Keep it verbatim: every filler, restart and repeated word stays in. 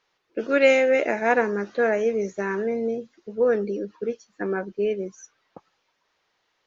Rwe urebe ahari amatora y'ibizamini ubundi ukurikize amabwiriza.